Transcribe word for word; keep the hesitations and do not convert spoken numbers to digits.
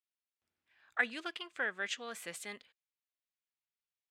Are you looking for a virtual assistant